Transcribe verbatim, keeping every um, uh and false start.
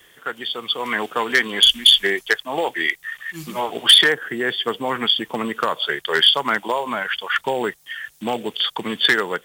Дистанционное управление в смысле технологий, но у всех есть возможности коммуникации. То есть самое главное, что школы могут коммуницировать